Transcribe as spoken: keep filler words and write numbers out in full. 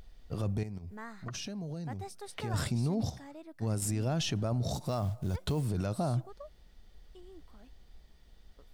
רבנו, משה מורנו, כי החינוך הוא הזירה שבה מוכרע לטוב ולרע